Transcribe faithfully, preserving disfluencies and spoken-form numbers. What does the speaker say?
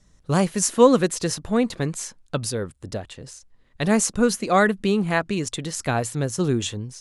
"Life is full of its disappointments," observed the Duchess, "and I suppose the art of being happy is to disguise them as illusions."